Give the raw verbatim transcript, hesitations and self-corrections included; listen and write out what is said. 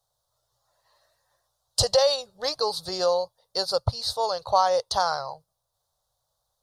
Today Riegelsville is a peaceful and quiet town.